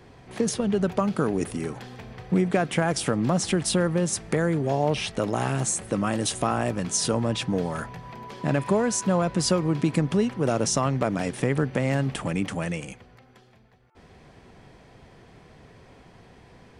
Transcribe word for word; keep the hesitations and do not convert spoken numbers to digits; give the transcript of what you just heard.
this one to the bunker with you. We've got tracks from Mustard Service, Barry Walsh, The Last, The Minus Five, and so much more. And of course, no episode would be complete without a song by my favorite band, twenty twenty.